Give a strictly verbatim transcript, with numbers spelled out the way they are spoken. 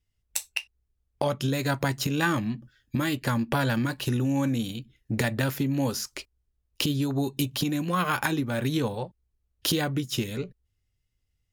Ot lega pa cilam ma i Kampala ma kilwongo ni Gaddafi Mosque kiyubo i kine mwaka alip aryo ki abicel